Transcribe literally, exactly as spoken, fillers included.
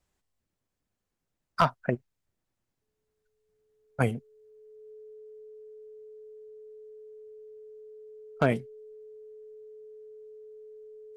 あ、はい。はい。はい。